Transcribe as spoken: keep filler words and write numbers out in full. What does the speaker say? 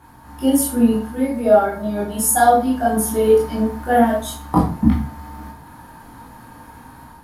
Kisri Graveyard near the Saudi consulate in Karachi.